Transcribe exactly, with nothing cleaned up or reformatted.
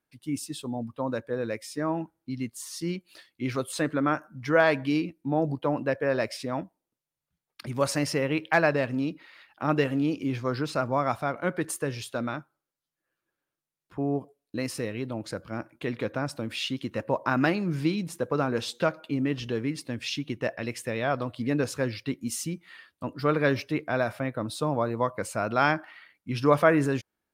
cliquer ici sur mon bouton d'appel à l'action. Il est ici et je vais tout simplement draguer mon bouton d'appel à l'action. Il va s'insérer à la dernière, en dernier et je vais juste avoir à faire un petit ajustement pour l'insérer. Donc, ça prend quelques temps. C'est un fichier qui n'était pas à même vide, ce n'était pas dans le stock image de vide, c'est un fichier qui était à l'extérieur. Donc, il vient de se rajouter ici. Donc, je vais le rajouter à la fin comme ça. On va aller voir que ça a l'air. Et je dois faire les ajustements